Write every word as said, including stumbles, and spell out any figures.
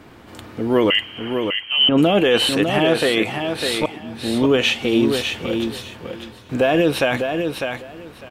The ruler. The ruler. You'll notice You'll it notice has a, it has a bluish haze. Bluish haze. That is that. That is that.